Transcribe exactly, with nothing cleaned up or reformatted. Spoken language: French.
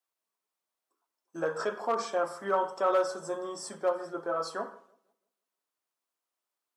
La très proche et influente Carla Sozzani supervise l'opération.